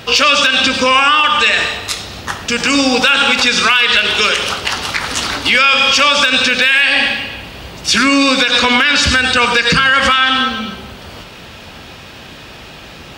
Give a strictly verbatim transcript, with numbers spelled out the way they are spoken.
chosen to go out there to do that which is right and good. You have chosen today, through the commencement of the caravan,